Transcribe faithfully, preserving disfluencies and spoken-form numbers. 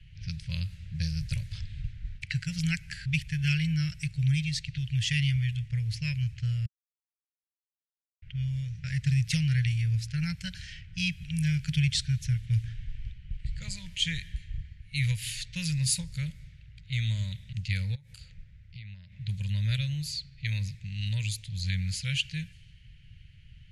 за това без да тропа. Какъв знак бихте дали на екуменическите отношения между православната, е традиционна религия в страната, и католическата църква? Бих казал, че и в тази насока има диалог, има добронамереност, има множество взаимни срещи.